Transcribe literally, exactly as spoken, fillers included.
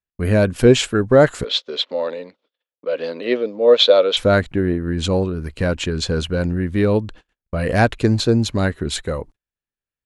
We had fish for breakfast this morning, but an even more satisfactory result of the catches has been revealed by Atkinson's microscope.